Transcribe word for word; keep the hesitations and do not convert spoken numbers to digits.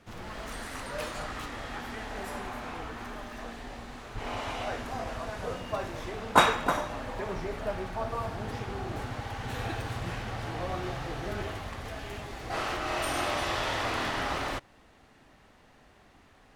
Tem um jeito também de botar uma bucha no rolamento do programa.